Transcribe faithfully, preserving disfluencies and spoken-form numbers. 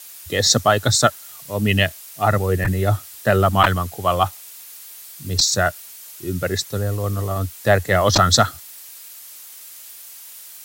oikeassa paikassa omine arvoinen ja tällä maailmankuvalla, missä ympäristöllä ja luonnolla on tärkeä osansa.